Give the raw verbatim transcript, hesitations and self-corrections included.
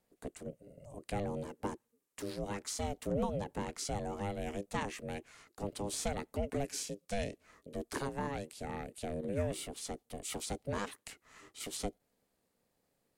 que tout, auquel on n'a pas toujours accès. Tout le monde n'a pas accès à leur héritage, mais quand on sait la complexité de travail qui a, qui a eu lieu sur cette, sur cette marque, sur cette